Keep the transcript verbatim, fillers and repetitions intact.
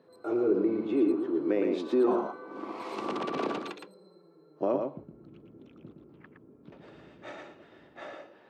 I'm going to need you to remain still. Well?